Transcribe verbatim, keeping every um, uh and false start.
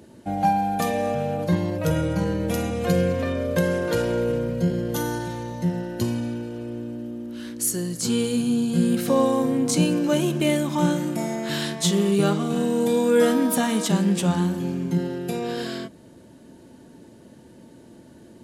四季风景未变换，只有人在辗转。